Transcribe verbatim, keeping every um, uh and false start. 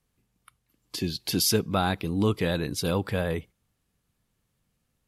to to sit back and look at it and say, okay,